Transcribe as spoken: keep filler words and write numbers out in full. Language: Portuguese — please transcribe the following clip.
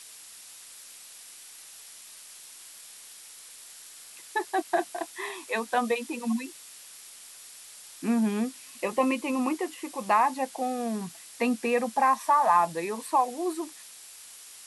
Eu também tenho mui Uhum. Eu também tenho muita dificuldade é com tempero pra salada, eu só uso